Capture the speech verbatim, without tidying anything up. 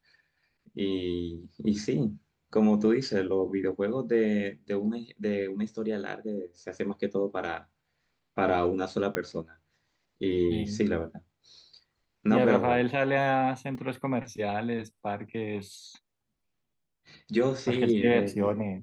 Y, y sí, como tú dices, los videojuegos de, de una, de una historia larga se hace más que todo para, para una sola persona. Y sí, Sí. la verdad. Y No, a Rafael pero sale a centros comerciales, parques, yo parques de sí, eh, diversiones.